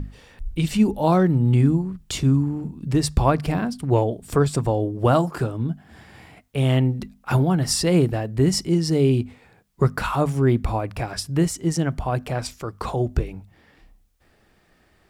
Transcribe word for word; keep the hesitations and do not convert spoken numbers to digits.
If you are new to this podcast, well, first of all, welcome. And I want to say that this is a recovery podcast. This isn't a podcast for coping.